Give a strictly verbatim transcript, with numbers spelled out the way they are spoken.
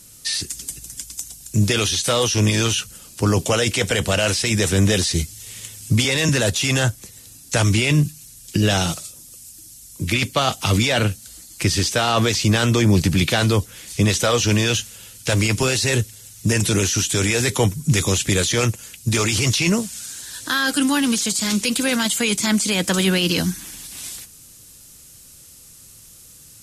de los Estados Unidos, por lo cual hay que prepararse y defenderse. Vienen de la China también la gripa aviar que se está avecinando y multiplicando en Estados Unidos. ¿También puede ser, dentro de sus teorías de, de conspiración, de origen chino? Uh, good morning, Mister Chang. Thank you very much for your time today at W Radio.